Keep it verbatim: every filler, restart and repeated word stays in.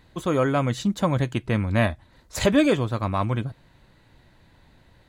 고소 열람을 신청을 했기 때문에 새벽에 조사가 마무리가